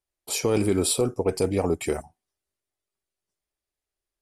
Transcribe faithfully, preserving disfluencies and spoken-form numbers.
surélever le sol pour établir le chœur.